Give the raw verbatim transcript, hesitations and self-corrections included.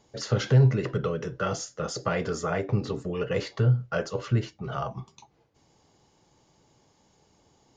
Selbstverständlich bedeutet das, dass beide Seiten sowohl Rechte als auch Pflichten haben.